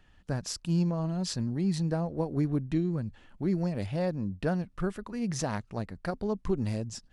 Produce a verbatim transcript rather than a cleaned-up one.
that scheme on us and reasoned out what we would do, and we went ahead and done it perfectly exact like a couple of puddin' heads.